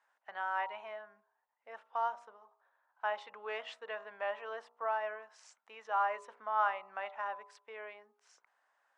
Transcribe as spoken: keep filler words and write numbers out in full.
And I to him, if possible, I should wish that of the measureless Briarus these eyes of mine might have experience.